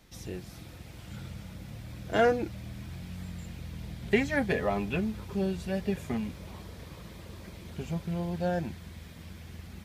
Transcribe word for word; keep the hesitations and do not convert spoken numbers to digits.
And these are a bit random because they're different. Because look at all them.